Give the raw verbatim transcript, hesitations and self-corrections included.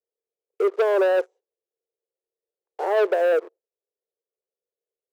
It's on us. Our bad.